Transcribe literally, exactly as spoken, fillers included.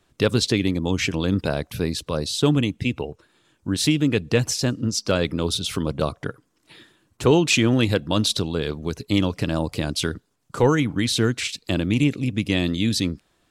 devastating emotional impact faced by so many people receiving a death sentence diagnosis from a doctor. Told she only had months to live with anal canal cancer, Corey researched and immediately began using